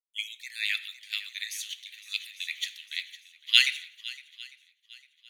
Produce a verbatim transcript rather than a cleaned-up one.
യോഗ്യരായ അധ്യാപകരെ സൃഷ്ടിക്കുക എന്ന ലക്ഷ്യത്തോടെ ആയിരത്തി